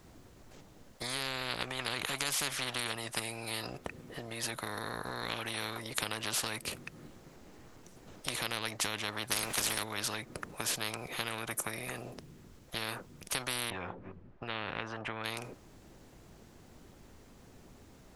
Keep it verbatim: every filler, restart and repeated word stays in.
Yeah, I mean, I, I guess if you do anything in, in music or, or audio, you kind of just, like, you kind of, like, judge everything, because you're always, like, listening analytically, and, yeah, it can be yeah. not as enjoying.